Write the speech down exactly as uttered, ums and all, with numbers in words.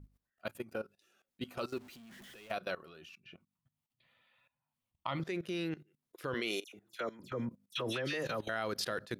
I think that because of Pete, they had that relationship. I'm thinking, for me, the, the, the limit of where I would start to